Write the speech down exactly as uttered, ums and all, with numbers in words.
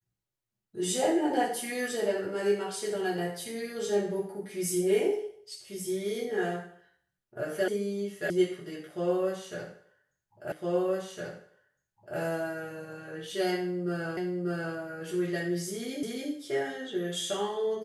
J'aime la nature, j'aime aller marcher dans la nature, j'aime beaucoup cuisiner. Je cuisine, euh, euh, faire des cuisiner pour des proches, euh, proches. Euh, j'aime euh, j'aime, euh, jouer de la musique, je chante.